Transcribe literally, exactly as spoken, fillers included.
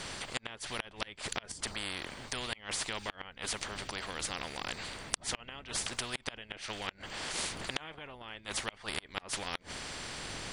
and that's what I'd like us to be building our scale bar on, is a perfectly horizontal line. So I'll now just delete that initial one, and now I've got a line that's roughly eight miles long.